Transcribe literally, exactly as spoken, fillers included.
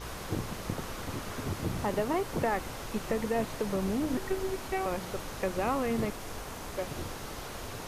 А давай так, и тогда, чтобы музыка звучала, чтобы сказала иногда.